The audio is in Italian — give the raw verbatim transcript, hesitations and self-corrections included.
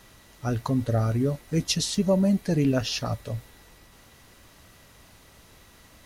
Al contrario, eccessivamente rilasciato.